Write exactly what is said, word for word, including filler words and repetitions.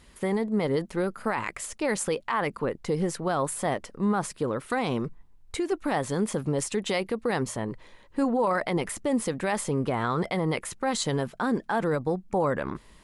then admitted through a crack scarcely adequate to his well-set, muscular frame, to the presence of Mister Jacob Remsen, who wore an expensive dressing gown and an expression of unutterable boredom.